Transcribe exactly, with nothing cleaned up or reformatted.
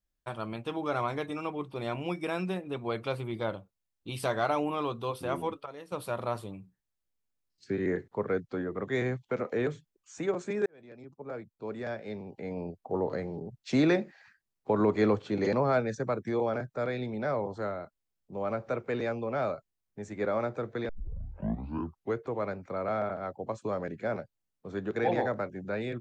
Realmente Bucaramanga tiene una oportunidad muy grande de poder clasificar y sacar a uno de los dos, sea Sí, Fortaleza o sea Racing. sí, es correcto. Yo creo que es, pero ellos sí o sí deberían ir por la victoria en, en, Colo- en Chile, por lo que los chilenos en ese partido van a estar eliminados, o sea, no van a estar peleando nada, ni siquiera van a estar peleando puesto para entrar a, a Copa Sudamericana. Entonces yo creería que a Ojo, partir de ahí